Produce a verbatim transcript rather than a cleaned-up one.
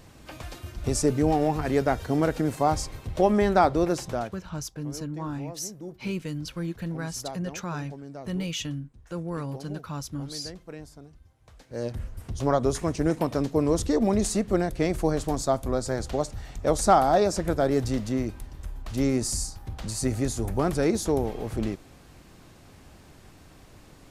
Recebi uma honraria da Câmara que me faz comendador da cidade. With husbands and wives, havens where you can rest in the tribe, the nation, the world and the cosmos. É, os moradores continuam contando conosco e o município, né, quem for responsável por essa resposta é o S A A e a Secretaria de, de, de, de Serviços Urbanos, é isso, ô, ô Felipe?